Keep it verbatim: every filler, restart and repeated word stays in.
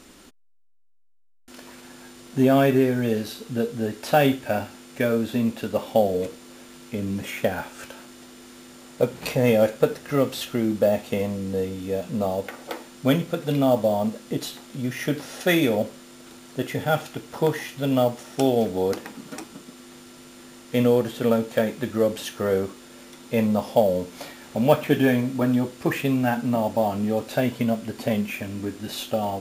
The idea is that the taper goes into the hole in the shaft. Okay, I've put the grub screw back in the uh, knob. When you put the knob on, it's you should feel that you have to push the knob forward in order to locate the grub screw in the hole. And what you're doing when you're pushing that knob on, you're taking up the tension with the star